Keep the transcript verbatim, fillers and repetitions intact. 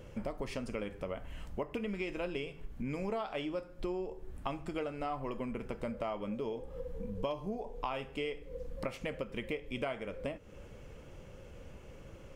ಅಂತ ಕ್ವಶನ್ಸ್ಗಳಿರ್ತವೆ. ಒಟ್ಟು ನಿಮಗೆ ಇದರಲ್ಲಿ ನೂರ ಐವತ್ತು ಅಂಕಗಳನ್ನು ಒಳಗೊಂಡಿರ್ತಕ್ಕಂಥ ಒಂದು ಬಹು ಆಯ್ಕೆ ಪ್ರಶ್ನೆ ಪತ್ರಿಕೆ ಇದಾಗಿರುತ್ತೆ.